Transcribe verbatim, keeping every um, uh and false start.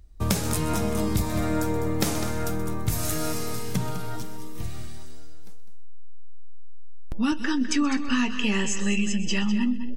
Welcome to our podcast, ladies and gentlemen.